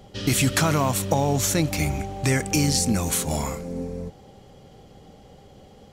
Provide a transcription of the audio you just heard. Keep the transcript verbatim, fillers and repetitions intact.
If you cut off all thinking, there is no form.